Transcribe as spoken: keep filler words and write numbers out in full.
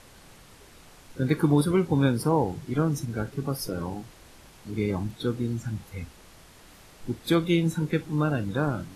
그런데 그 모습을 보면서 이런 생각 해봤어요. 우리의 영적인 상태, 육적인 상태뿐만 아니라